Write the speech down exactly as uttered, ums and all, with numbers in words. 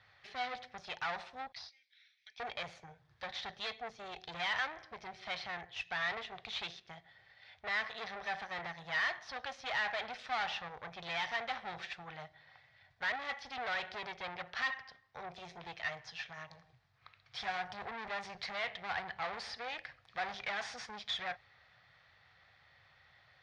wo sie aufwuchsen, und in Essen. Dort studierten sie Lehramt mit den Fächern Spanisch und Geschichte. Nach ihrem Referendariat zog es sie aber in die Forschung und die Lehre an der Hochschule. Wann hat sie die Neugierde denn gepackt, um diesen Weg einzuschlagen? Tja, die Universität war ein Ausweg, weil ich erstens nicht schwer